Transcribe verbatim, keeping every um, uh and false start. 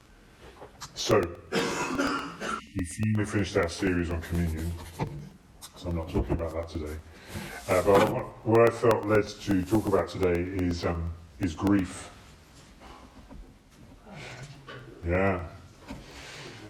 So, if you finished our series on communion, so I'm not talking about that today, uh, but what, what I felt led to talk about today is um, is grief. Yeah.